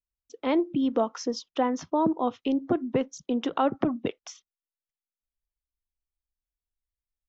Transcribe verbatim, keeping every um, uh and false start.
and P boxes transform of input bits into output bits.